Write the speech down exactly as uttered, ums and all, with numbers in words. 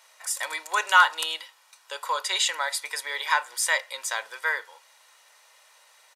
And we would not need the quotation marks because we already have them set inside of the variable.